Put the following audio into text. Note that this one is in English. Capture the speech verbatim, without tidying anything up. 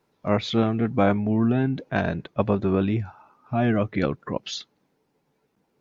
are surrounded by moorland and, above the valley, high rocky outcrops.